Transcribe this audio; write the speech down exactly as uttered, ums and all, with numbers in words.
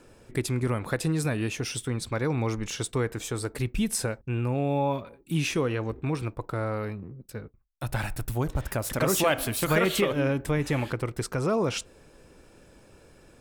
к этим героям. Хотя, не знаю, я еще шестой не смотрел, может быть, шестой это все закрепится, но еще я вот, можно пока... Это... Атар, это твой подкаст, короче, расслабься, все твоя хорошо. Те, твоя тема, которую ты сказала, что